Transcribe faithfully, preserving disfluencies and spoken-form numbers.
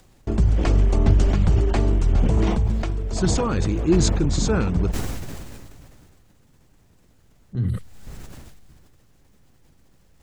Society is concerned with... Mm.